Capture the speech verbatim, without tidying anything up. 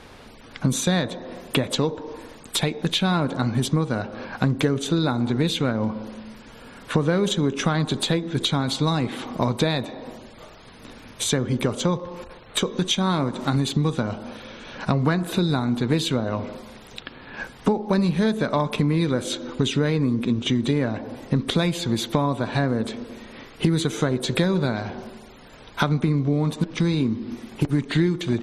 and said, "Get up, take the child and his mother, and go to the land of Israel. For those who were trying to take the child's life are dead." So he got up, took the child and his mother, and went to the land of Israel. But when he heard that Archelaus was reigning in Judea in place of his father Herod, he was afraid to go there. Having been warned in a dream, he withdrew to the